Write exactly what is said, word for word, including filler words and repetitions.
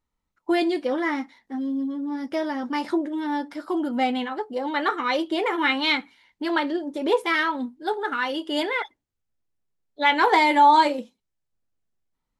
Khuyên như kiểu là, ừm, kêu là mày không ờ, không được về này nó các kiểu, mà nó hỏi ý kiến đàng hoàng nha. Nhưng mà chị biết sao không? Lúc nó hỏi ý kiến á là nó về rồi.